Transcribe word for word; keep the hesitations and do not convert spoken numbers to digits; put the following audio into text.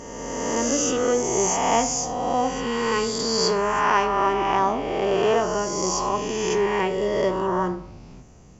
S I one L, date of birth is fourteen June nineteen thirty-one.